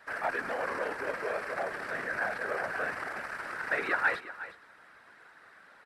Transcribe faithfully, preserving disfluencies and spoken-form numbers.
I didn't know what a road was when I was a senior in high school, I don't think. Maybe a high school.